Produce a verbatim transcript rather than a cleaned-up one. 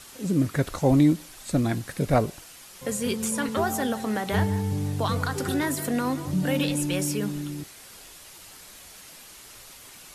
ዝምልከት ክኸውን እዩ ሰናይ ምክትታል እዚ እትሰምዕዎ ዘለኹም መደብ ብቋንቋ ትግርኛ ዝፍኖ ሬድዮ ኤስ ቢ ኤስ እዩ